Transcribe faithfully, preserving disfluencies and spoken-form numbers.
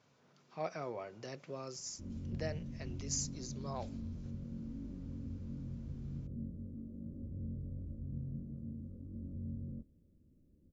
However, that was then and this is now.